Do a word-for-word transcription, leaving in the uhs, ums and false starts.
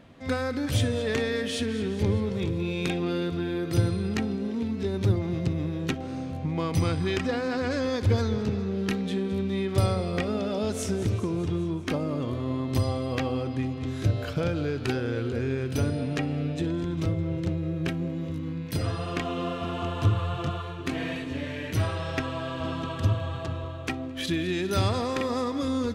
कर शेष मुनीवन रंजनम मम हृदय गंज निवास कुरु कामादि खलदल गंजनम। श्री राम